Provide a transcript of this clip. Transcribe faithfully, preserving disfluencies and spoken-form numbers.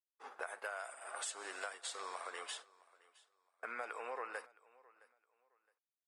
بعد رسول الله صلى الله عليه وسلم. أما الأمور التي